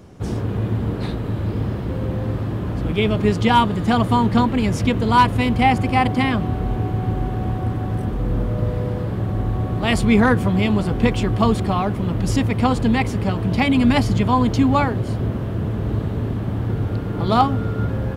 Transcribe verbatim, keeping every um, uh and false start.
So he gave up his job at the telephone company and skipped the Light Fantastic out of town. Last we heard from him was a picture postcard from the Pacific coast of Mexico containing a message of only two words. Hello?